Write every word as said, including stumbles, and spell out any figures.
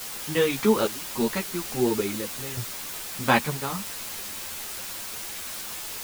nơi trú ẩn của các chú cua bị lật lên, và trong đó